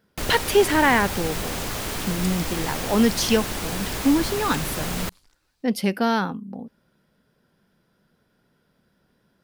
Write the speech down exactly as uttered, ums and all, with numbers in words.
파티 살아야도 뭐 좋은 길 나고 어느 지역도 그런 거 신경 안 써요. 그냥 제가 뭐